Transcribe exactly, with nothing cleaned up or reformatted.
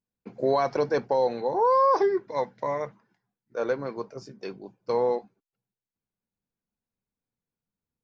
Cuatro te pongo. Ay, papá. Dale me gusta si te gustó.